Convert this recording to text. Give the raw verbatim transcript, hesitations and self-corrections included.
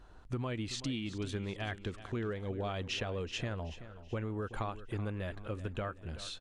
The mighty steed was in the act of clearing a wide, shallow channel when we were caught in the net of the darkness.